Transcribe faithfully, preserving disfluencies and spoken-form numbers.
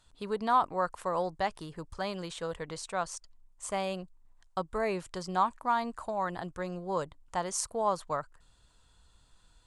He would not work for old Becky, who plainly showed her distrust, saying, "A brave does not grind corn and bring wood. That is squaw's work."